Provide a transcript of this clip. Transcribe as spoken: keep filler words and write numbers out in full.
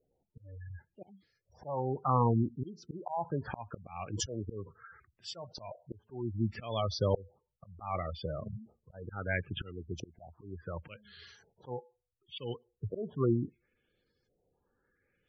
Yeah. So um, we, we often talk about, in terms of self-talk, the stories we tell ourselves about ourselves, right? How that determines what you talk for yourself. But so, so essentially,